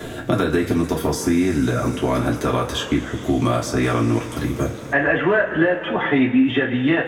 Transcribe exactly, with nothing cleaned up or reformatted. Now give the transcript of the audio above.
ماذا لديك من تفاصيل أنطوان؟ هل ترى تشكيل حكومة سيرى النور قريبا؟ الأجواء لا توحي بإيجابيات